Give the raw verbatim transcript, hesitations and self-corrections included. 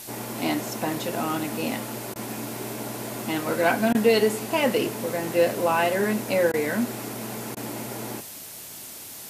and sponge it on again. And we're not going to do it as heavy. We're going to do it lighter and airier.